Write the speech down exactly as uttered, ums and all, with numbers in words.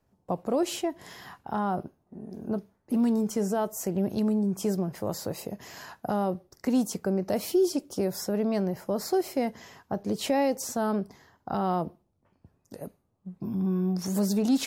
попроще. Имманентизация или имманентизмом философии. Критика метафизики в современной философии отличается возвеличиванием